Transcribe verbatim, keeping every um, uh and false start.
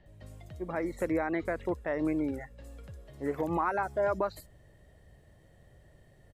कि भाई सरियाने का तो टाइम ही नहीं है। देखो माल आता है बस